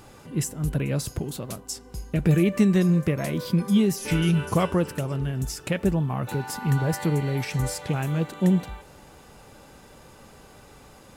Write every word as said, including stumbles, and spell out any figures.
ist Andreas Posawatz. Er berät in den Bereichen E S G, Corporate Governance, Capital Markets, Investor Relations, Climate und